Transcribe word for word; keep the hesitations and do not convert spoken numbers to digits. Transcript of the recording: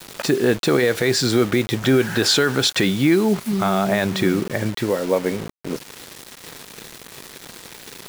to, uh, till we have faces would be to do a disservice to you uh, and to and to our loving